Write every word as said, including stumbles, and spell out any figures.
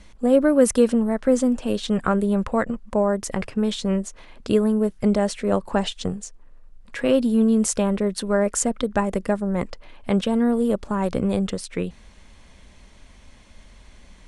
Labour was given representation on the important boards and commissions dealing with industrial questions. Trade union standards were accepted by the government and generally applied in industry.